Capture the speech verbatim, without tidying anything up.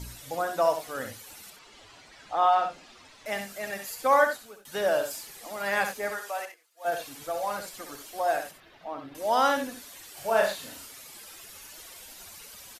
blend all three. Uh, and, and it starts with this. I want to ask everybody a question because I want us to reflect on one question.